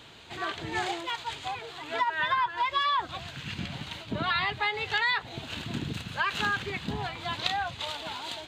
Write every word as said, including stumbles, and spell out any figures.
पानी करा